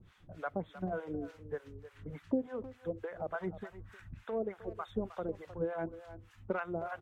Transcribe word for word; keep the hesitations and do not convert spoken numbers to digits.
la página del, del ministerio, donde aparece toda la información para que puedan trasladar